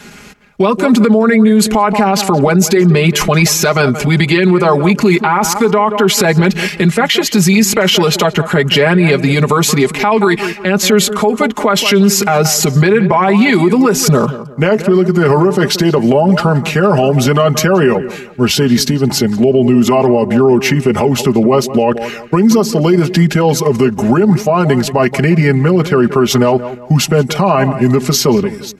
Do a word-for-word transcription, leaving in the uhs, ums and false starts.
Welcome to the Morning News Podcast for Wednesday, May twenty-seventh. We begin with our weekly Ask the Doctor segment. Infectious disease specialist Doctor Craig Janney of the University of Calgary answers COVID questions as submitted by you, the listener. Next, we look at the horrific state of long-term care homes in Ontario. Mercedes Stevenson, Global News Ottawa Bureau Chief and host of the West Block, brings us the latest details of the grim findings by Canadian military personnel who spent time in the facilities.